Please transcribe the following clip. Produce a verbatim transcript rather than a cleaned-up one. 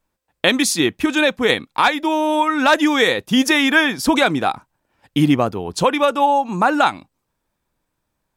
엠비씨 표준 에프엠 아이돌 라디오의 디제이를 소개합니다. 이리 봐도 저리 봐도 말랑.